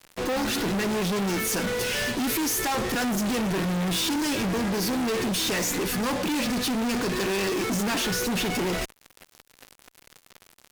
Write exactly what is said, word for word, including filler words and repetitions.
том, чтобы на ней жениться. Ефи стал трансгендерным мужчиной и был безумно этим счастлив. Но прежде чем некоторые из наших слушателей